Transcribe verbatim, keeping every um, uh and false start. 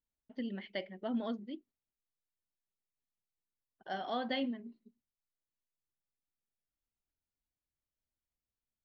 اللي محتاجها، فاهمة قصدي؟ اه، آه، دايما.